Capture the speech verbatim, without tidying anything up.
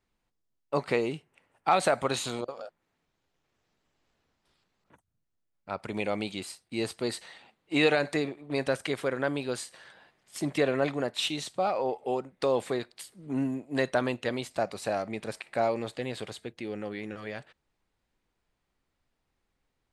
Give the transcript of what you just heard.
Ok. Ah, o sea, por eso. Ah, primero amiguis. Y después. Y durante, mientras que fueron amigos, ¿sintieron alguna chispa o, o todo fue mm, netamente amistad? O sea, mientras que cada uno tenía su respectivo novio y novia.